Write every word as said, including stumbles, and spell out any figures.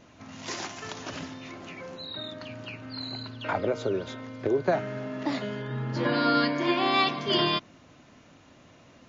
Abrazo de oso. ¿Te gusta? Yo te quiero.